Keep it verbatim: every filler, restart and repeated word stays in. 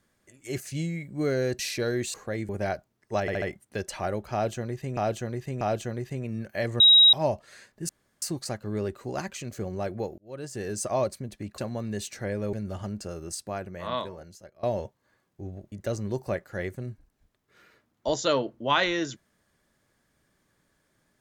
if you were to show Crave without like, like the title cards or anything, cards or anything, cards or anything, and everyone, oh, this looks like a really cool action film. Like, what? What is it? It's, oh, it's meant to be someone. This trailer in the Hunter, the Spider-Man oh. villains. Like, oh, well, he doesn't look like Kraven. Also, why is